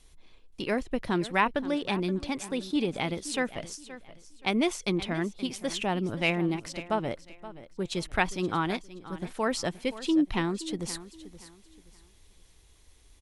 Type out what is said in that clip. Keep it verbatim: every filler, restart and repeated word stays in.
The Earth becomes rapidly and intensely heated at its surface, and this, in turn, heats the stratum of air next above it, which is pressing on it with a force of fifteen pounds to the square.